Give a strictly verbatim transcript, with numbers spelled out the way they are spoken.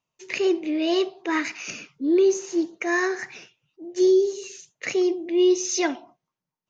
Distribué par Musicor Distribution.